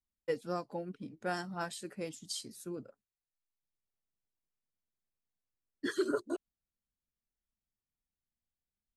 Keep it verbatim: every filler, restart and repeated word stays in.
得做到公平，不然的话是可以去起诉的。